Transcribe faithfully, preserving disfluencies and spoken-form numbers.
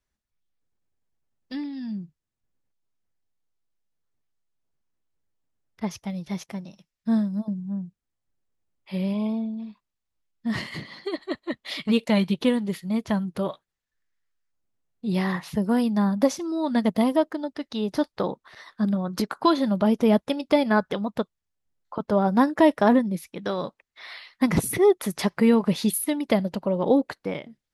うん。確かに、確かに。うんうんうん。へえ。理解できるんですね、ちゃんと。いやー、すごいな。私もなんか大学の時、ちょっと、あの、塾講師のバイトやってみたいなって思ったことは何回かあるんですけど、なんかスーツ着用が必須みたいなところが多くて、